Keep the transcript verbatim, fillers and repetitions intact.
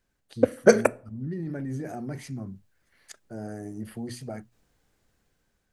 qu'il faut minimaliser un maximum. Euh, il faut aussi bah,